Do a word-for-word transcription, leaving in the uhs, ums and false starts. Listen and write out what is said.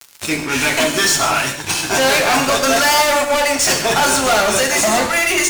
Think Rebecca this high. No, I've got the layer of Wellington as well, so this is a really